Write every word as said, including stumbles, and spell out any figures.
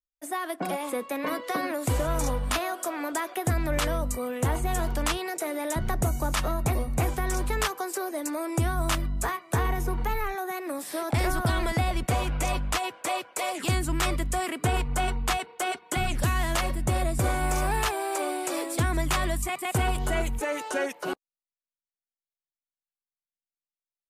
¿Sabes qué? Se te notan los ojos, veo cómo vas quedando loco. La serotonina te delata poco a poco. Está luchando con su demonio pa para superar lo de nosotros. En su cama le di play, play, play, play, play. Y en su mente estoy replay, play, play, play, play. Cada vez que quieres ser, llama el diablo, say, say, say, say, say, say.